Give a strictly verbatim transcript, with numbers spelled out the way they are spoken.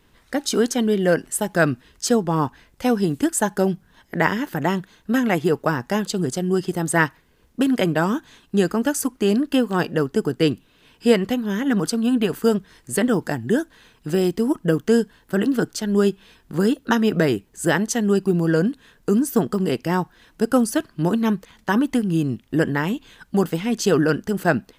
Các chuỗi chăn nuôi lợn, gia cầm, trâu bò theo hình thức gia công đã và đang mang lại hiệu quả cao cho người chăn nuôi khi tham gia. Bên cạnh đó, nhờ công tác xúc tiến kêu gọi đầu tư của tỉnh, hiện Thanh Hóa là một trong những địa phương dẫn đầu cả nước về thu hút đầu tư vào lĩnh vực chăn nuôi với ba mươi bảy dự án chăn nuôi quy mô lớn, ứng dụng công nghệ cao với công suất mỗi năm tám mươi tư nghìn lợn nái, một phẩy hai triệu lợn thương phẩm